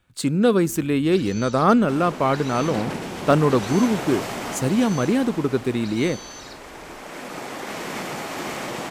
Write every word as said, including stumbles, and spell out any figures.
சின்ன வயசுலயே என்னதான் நல்லா பாடுனாலும் தன்னோட குருவுக்கு சரியா மரியாதை கொடுக்க தெரியலயே.